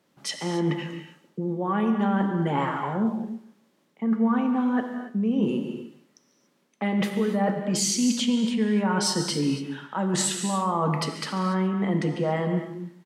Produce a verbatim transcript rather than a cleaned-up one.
And why not now? And why not me? And for that beseeching curiosity, I was flogged time and again,